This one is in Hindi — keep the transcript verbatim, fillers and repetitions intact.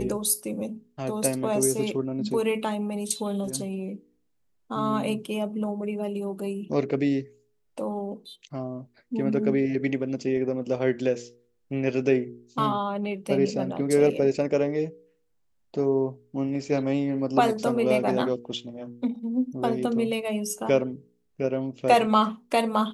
दोस्ती में। हर दोस्त टाइम को में कभी ऐसे ऐसे छोड़ना नहीं बुरे टाइम में नहीं छोड़ना चाहिए। चाहिए। हाँ, हम्म। एक ये अब लोमड़ी वाली हो गई। और कभी, तो हाँ, कि मतलब हम्म, कभी ये भी नहीं बनना चाहिए एकदम मतलब हर्टलेस, निर्दयी। हम्म। हाँ, निर्दयी नहीं परेशान, बनना क्योंकि अगर चाहिए। परेशान करेंगे तो उन्हीं से हमें ही मतलब फल तो नुकसान होगा, मिलेगा आगे ना। जाके और कुछ नहीं है। फल वही तो तो। मिलेगा ही उसका। कर्म, कर्म फल। कर्मा। कर्मा।